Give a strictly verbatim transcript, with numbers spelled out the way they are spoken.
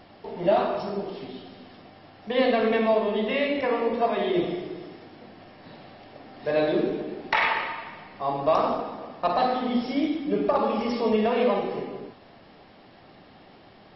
Et là, je poursuis. Mais dans le même ordre d'idée, qu'avons-nous travaillé? Ben la deux, en bas, à partir d'ici, ne pas briser son élan et rentrer.